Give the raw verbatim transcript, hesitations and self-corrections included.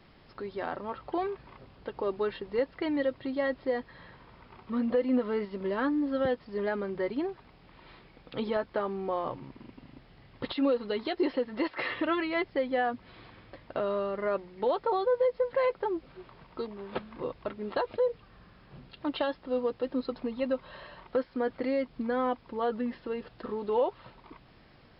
ярмарку. Такое больше детское мероприятие. Мандариновая земля называется, земля мандарин. Я там... Почему я туда еду, если это детское мероприятие? Я э, работала над этим проектом, как бы в организации участвую, вот, поэтому, собственно, еду посмотреть на плоды своих трудов.